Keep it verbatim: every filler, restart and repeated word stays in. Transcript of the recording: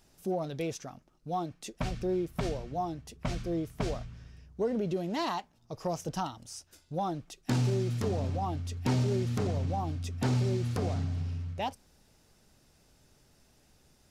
four on the bass drum. One, two, and three, four. One, two, and three, four. We're going to be doing that across the toms. One, two, and three, four. One, two, and three, four. One, two, and three, four. That's